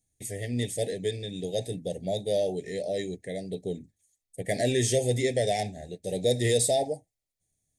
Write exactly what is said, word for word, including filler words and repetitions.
فهمني الفرق بين اللغات البرمجه والاي اي والكلام ده كله. فكان قال لي الجافا دي ابعد عنها، للدرجات دي هي صعبه.